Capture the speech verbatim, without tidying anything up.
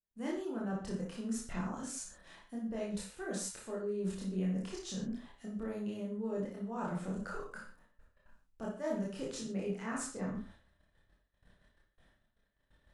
Then he went up to the king's palace and begged first for leave to be in the kitchen and bring in wood and water for the cook. But then the kitchen maid asked him,